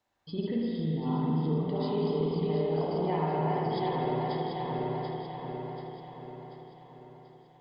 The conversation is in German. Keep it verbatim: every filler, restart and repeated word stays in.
Tiefenchina ist für unterschiedliche Interessen aus Japan einzigartig.